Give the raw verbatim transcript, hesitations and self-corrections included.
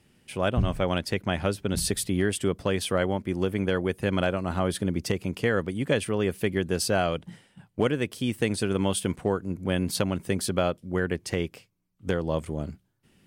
Well, I don't know if I want to take my husband of sixty years to a place where I won't be living there with him and I don't know how he's going to be taken care of. But you guys really have figured this out. What are the key things that are the most important when someone thinks about where to take their loved one?